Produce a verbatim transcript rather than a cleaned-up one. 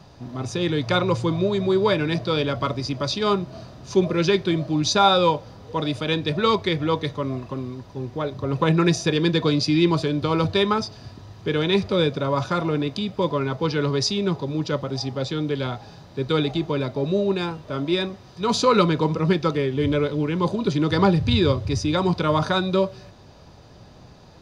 Marcelo y Carlos fue muy muy bueno en esto de la participación. Fue un proyecto impulsado por diferentes bloques, bloques con, con, con, cual, con los cuales no necesariamente coincidimos en todos los temas, pero en esto de trabajarlo en equipo, con el apoyo de los vecinos, con mucha participación de, la, de todo el equipo de la comuna también. No solo me comprometo a que lo inauguremos juntos, sino que además les pido que sigamos trabajando